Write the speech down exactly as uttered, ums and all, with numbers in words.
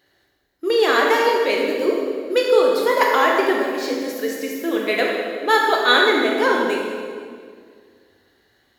మీ ఆదాయం పెరుగుతూ, మీకు ఉజ్వల ఆర్థిక భవిష్యత్తు సృష్టిస్తూ ఉండడం మాకు ఆనందంగా ఉంది.